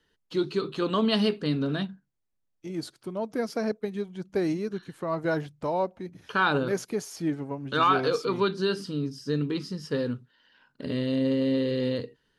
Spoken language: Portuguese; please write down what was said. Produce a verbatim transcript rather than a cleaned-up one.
que, eu- que, eu- que eu não me arrependa, né? Isso, que tu não tenha se arrependido de ter ido, que foi uma viagem top, Cara, inesquecível, vamos eu, dizer eu, eu assim. vou dizer assim, sendo bem sincero. É,